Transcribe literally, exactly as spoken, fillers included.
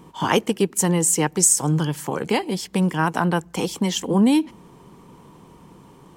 Heute gibt es eine sehr besondere Folge. Ich bin gerade an der Technischen Uni